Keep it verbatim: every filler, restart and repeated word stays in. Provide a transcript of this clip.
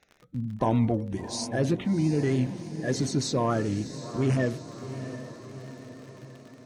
bumbled this. As a community, as a society, we have